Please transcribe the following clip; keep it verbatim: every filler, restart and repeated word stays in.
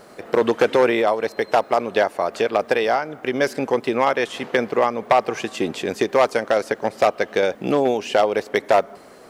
Producătorii au respectat planul de afaceri la trei ani, primesc în continuare și pentru anul patru și cinci. În situația în care se constată că nu și-au respectat